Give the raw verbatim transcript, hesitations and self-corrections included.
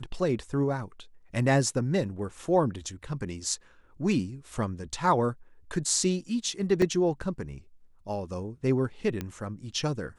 played throughout, and as the men were formed into companies, we, from the tower, could see each individual company, although they were hidden from each other.